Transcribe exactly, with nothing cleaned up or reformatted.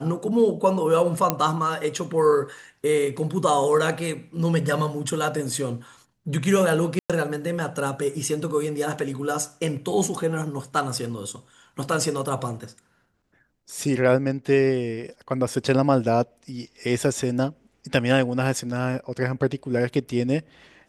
No como cuando veo a un fantasma hecho por eh, computadora que no me llama mucho la atención. Yo quiero ver algo que realmente me atrape y siento que hoy en día las películas en todos sus géneros no están haciendo eso. No están siendo atrapantes. Sí, realmente cuando acecha la maldad y esa escena, y también algunas escenas, otras en particulares que tiene,